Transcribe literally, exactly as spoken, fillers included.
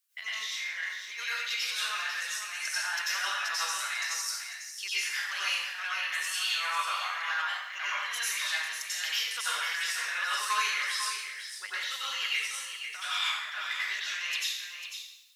Which believes the heart of the Christian age